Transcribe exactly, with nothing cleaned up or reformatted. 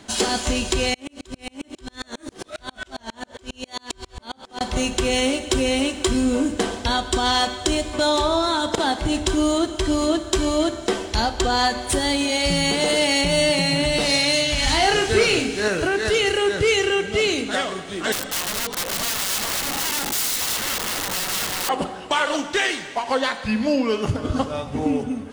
Pak Rudi, Pak Koyadimu.